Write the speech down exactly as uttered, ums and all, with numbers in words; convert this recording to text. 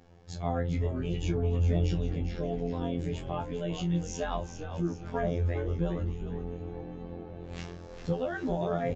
argue that nature will eventually control the lionfish population itself through prey availability. To learn more, I